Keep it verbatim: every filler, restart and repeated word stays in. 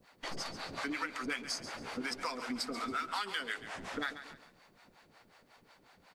and it represents this part of himself. And I know that